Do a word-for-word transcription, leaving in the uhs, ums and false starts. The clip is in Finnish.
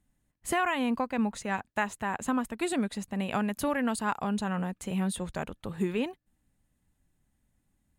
Seuraajien kokemuksia tästä samasta kysymyksestä niin on, että suurin osa on sanonut, että siihen on suhtauduttu hyvin.